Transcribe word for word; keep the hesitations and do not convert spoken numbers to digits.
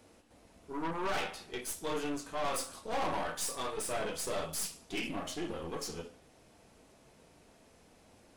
Right. Explosions cause claw marks on the side of subs. Teeth marks too, by the looks of it.